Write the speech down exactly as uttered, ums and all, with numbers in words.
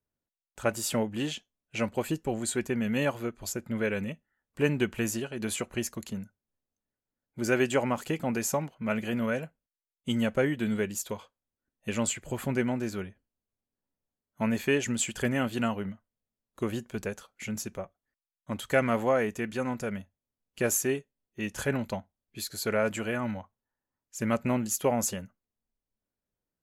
Tradition oblige, j'en profite pour vous souhaiter mes meilleurs vœux pour cette nouvelle année, pleine de plaisir et de surprises coquines. Vous avez dû remarquer qu'en décembre, malgré Noël, il n'y a pas eu de nouvelle histoire, et j'en suis profondément désolé. En effet, je me suis traîné un vilain rhume. Covid peut-être, je ne sais pas. En tout cas, ma voix a été bien entamée, cassée, et très longtemps, puisque cela a duré un mois. C'est maintenant de l'histoire ancienne.